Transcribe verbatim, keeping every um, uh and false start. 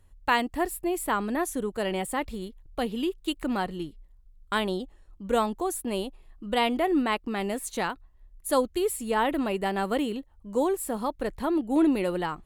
पँथर्सने सामना सुरू करण्यासाठी पहिली किक मारली आणि ब्रॉन्कोसने ब्रँडन मॅकमॅनसच्या चौतीस यार्ड मैदानावरील गोलसह प्रथम गुण मिळवला.